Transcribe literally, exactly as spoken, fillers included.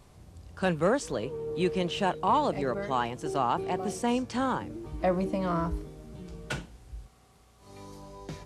Conversely, you can shut all of your appliances off at the same time. Everything off.